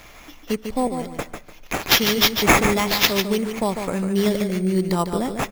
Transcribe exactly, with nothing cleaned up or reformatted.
A poet exchanged the celestial windfall for a meal in the new doublet.